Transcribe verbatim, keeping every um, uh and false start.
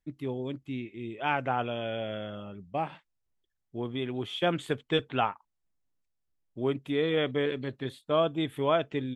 انت وانت قاعده على البحر، وبي- والشمس بتطلع، وانت ايه ب- بتصطادي في وقت